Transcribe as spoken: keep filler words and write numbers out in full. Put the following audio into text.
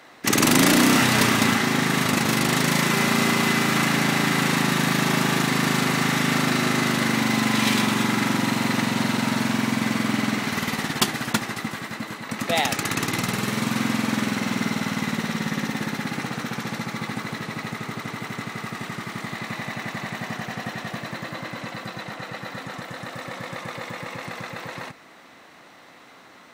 Bad.